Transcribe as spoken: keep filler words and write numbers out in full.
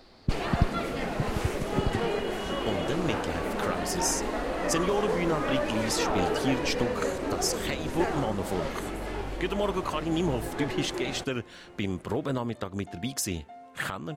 Und der Midlife Crisis. Seniorenbühne am Bricklys spielt hier das Stück «Das Keibo-Mannenvolk». Guten Morgen, Karin Imhoff. Du bist gestern beim Probenachmittag mit dabei gewesen. Kennen